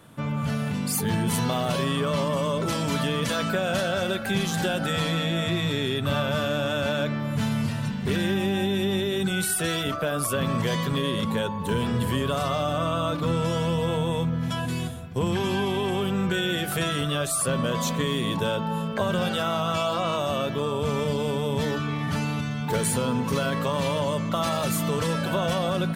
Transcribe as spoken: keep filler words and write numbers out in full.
Szűz Mária úgy énekel kisdedének, én is szépen zengek néked, gyöngyvirágom. Huny fényes szemecskédet, aranyágom. Köszöntlek a pásztorok val